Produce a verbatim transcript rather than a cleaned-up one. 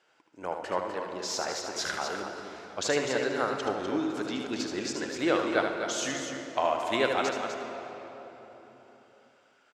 når klokken bliver seksten tredive. Og sagen her, den har trukket ud, fordi Britta Nielsen er flere omgange syg og flere raske.